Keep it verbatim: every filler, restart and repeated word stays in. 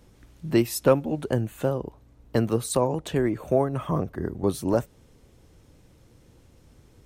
They stumbled and fell, and the solitary horn-honker was left